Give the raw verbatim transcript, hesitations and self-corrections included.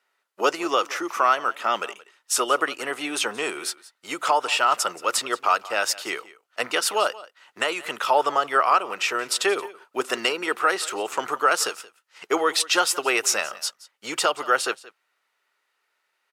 Whether you love true crime or comedy, celebrity interviews or news, you call the shots on what's in your podcast queue. And guess what? Now you can call them on your auto insurance too, with the Name Your Price tool from Progressive. It works just the way it sounds. You tell Progressive...